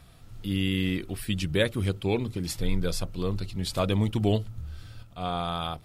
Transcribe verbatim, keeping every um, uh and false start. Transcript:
E o feedback, o retorno que eles têm dessa planta aqui no estado é muito bom. A